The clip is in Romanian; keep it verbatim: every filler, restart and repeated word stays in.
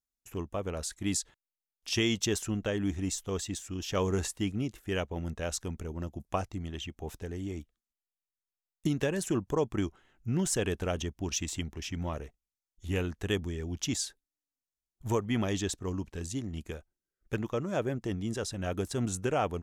Apostolul Pavel a scris: cei ce sunt ai lui Hristos Iisus și-au răstignit firea pământească împreună cu patimile și poftele ei. Interesul propriu nu se retrage pur și simplu și moare. El trebuie ucis. Vorbim aici despre o luptă zilnică, pentru că noi avem tendința să ne agățăm zdravă